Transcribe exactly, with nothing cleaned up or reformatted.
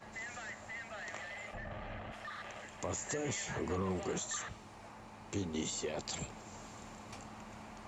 Поставь громкость пятьдесят.